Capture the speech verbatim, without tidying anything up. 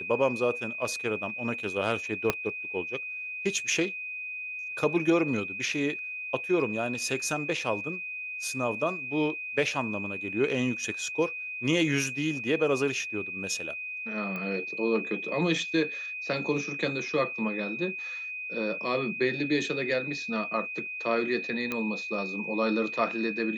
Babam zaten asker adam, ona keza her şey dört dörtlük olacak. Hiçbir şey kabul görmüyordu. Bir şeyi atıyorum yani seksen beş aldın sınavdan, bu beş anlamına geliyor en yüksek skor. Niye yüz değil diye ben azar işitiyordum mesela. Ya, evet, o da kötü. Ama işte sen konuşurken de şu aklıma geldi. Ee, abi belli bir yaşa da gelmişsin ha, artık tahayyül yeteneğin olması lazım. Olayları tahlil edebiliyorsun.